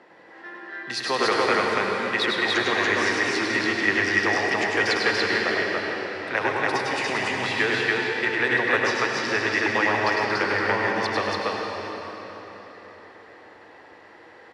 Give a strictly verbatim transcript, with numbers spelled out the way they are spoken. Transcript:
L'histoire de leur famille et se plonger dans les récits des résidents du personnel de l'État. La reconstitution est minutieuse et pleine d'empathie avec les croyants de la mémoire ne disparaissent pas.